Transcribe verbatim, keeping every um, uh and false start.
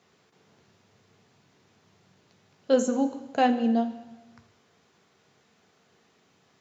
звук камина